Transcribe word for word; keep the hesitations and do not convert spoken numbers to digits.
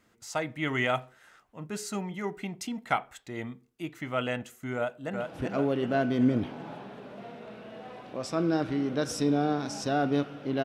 Siberia und bis zum European Team Cup, dem Äquivalent für Länder.